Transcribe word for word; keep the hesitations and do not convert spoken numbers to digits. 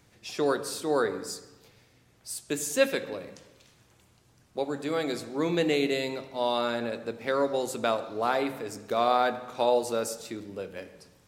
short stories. Specifically, what we're doing is ruminating on the parables about life as God calls us to live it.